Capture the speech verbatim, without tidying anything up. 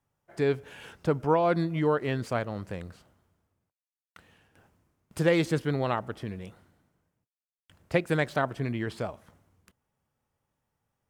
to broaden your insight on things. Today has just been one opportunity. Take the next opportunity yourself.